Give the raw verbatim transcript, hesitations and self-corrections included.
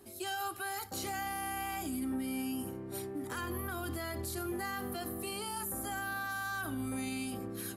You betrayed me, and I know that you'll never feel sorry